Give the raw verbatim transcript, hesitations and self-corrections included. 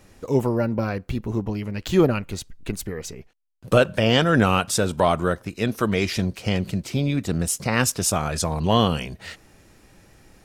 overrun by people who believe in the QAnon cons- conspiracy. But ban or not, says Broderick, the information can continue to metastasize online.